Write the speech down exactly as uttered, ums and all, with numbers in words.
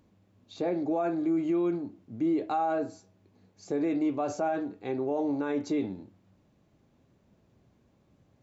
Shangguan Liuyun, B R Sreenivasan and Wong Nai Chin